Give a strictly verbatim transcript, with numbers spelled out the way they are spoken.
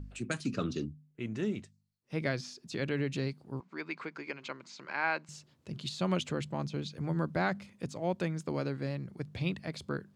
Betty comes in. Indeed. Hey guys, it's your editor, Jake. We're really quickly going to jump into some ads. Thank you so much to our sponsors. And when we're back, it's all things the weather vane with paint expert